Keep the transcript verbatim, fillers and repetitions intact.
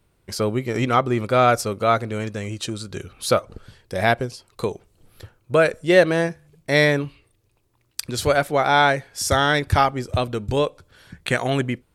So we can, you know, I believe in God, so God can do anything he chooses to do. So that happens, cool. But yeah, man. And just for F Y I, signed copies of the book can only be